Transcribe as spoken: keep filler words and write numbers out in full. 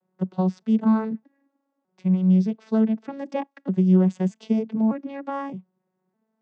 Full speed on. Tinny music floated from the deck of the U S S Kid moored nearby.